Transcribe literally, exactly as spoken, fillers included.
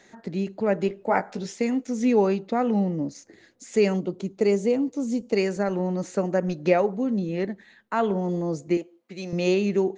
matrícula de quatrocentos e oito alunos, sendo que trezentos e três alunos são da Miguel Bunir, alunos de primeiro